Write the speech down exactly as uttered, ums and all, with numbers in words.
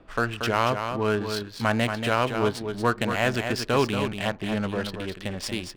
first job was, my next job was working as a custodian at the University of Tennessee.